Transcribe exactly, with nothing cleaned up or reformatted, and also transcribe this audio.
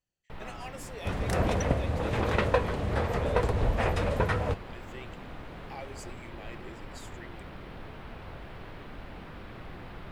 And honestly, I think I think obviously Unite is extremely